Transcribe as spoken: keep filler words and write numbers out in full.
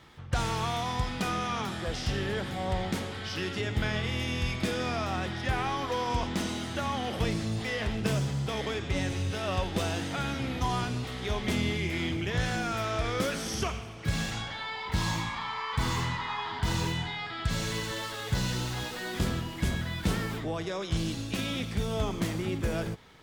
到那个时候，世界每个角落都会变得，都会变得温暖又明亮。我有一个美丽的